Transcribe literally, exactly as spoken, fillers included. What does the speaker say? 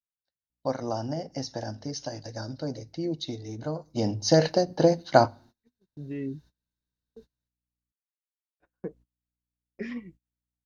Por la ne-esperantistaj legantoj de tiu ĉi libro jen certe tre frapa.